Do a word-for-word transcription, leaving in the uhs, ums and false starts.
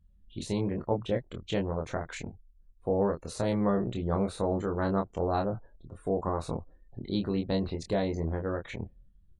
He seemed an object of general attraction, for at the same moment a young soldier ran up the ladder to the forecastle, and eagerly bent his gaze in her direction.